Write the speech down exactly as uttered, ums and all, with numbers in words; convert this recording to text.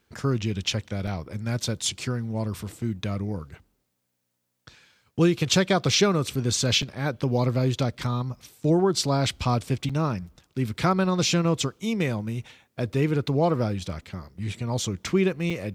encourage you to check that out. And that's at securing water for food dot org. Well, you can check out the show notes for this session at thewatervalues.com forward slash pod 59. Leave a comment on the show notes or email me at david at thewatervalues.com. You can also tweet at me at